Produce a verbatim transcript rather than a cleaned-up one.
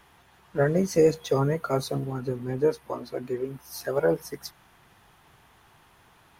Grundy says Johnny Carson was a major sponsor, giving several six-figure contracts.